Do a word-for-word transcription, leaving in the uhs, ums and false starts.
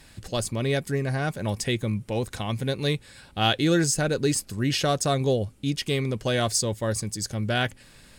plus money at three and a half, and I'll take them both confidently. Uh, Ehlers has had at least three shots on goal each game in the playoffs so far since he's come back.